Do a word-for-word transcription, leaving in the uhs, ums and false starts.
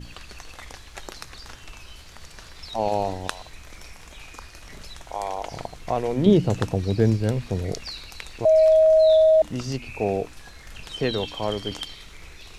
ああ、ああ、あの、ニーサとかも全然、その、一時期こう、制度が変わるとき、